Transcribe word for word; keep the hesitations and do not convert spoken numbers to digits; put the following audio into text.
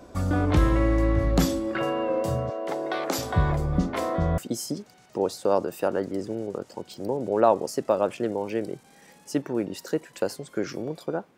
Ici, pour histoire de faire la liaison euh, tranquillement. Bon, l'arbre, c'est pas grave, je l'ai mangé, mais c'est pour illustrer de toute façon ce que je vous montre là.